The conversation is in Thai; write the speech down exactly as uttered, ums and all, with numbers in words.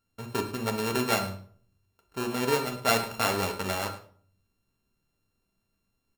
มันสุดขึ้นมานี้หรือยังคือในเรื่องมันกลายเป็นตายใหญ่ไปแล้ว